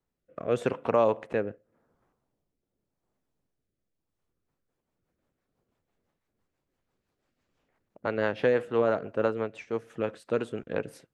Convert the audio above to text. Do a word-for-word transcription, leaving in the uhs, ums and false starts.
عسر القراءة والكتابة. انا شايف، لا انت لازم تشوف لايك ستارز اون ايرث.